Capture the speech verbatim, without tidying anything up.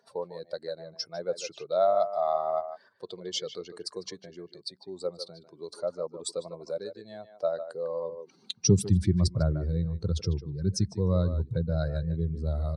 Kalifornie, tak ja neviem, čo najviac, čo to dá a potom riešia to, že keď skončí ten životný cyklus, zamestnanec buď odchádza alebo dostáva nové zariadenia, tak čo s tým firma spraví, hej, no teraz čo ho bude recyklovať, ho predá, ja neviem, za